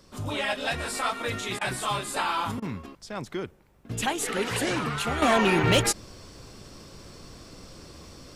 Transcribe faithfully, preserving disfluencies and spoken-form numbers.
We had lettuce, saffron, cheese, and salsa. Mmm, sounds good. Tastes good too. Try our new mix.